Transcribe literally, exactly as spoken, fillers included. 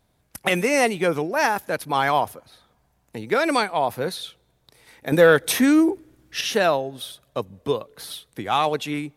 And then you go to the left, that's my office. And you go into my office, and there are two shelves of books, theology,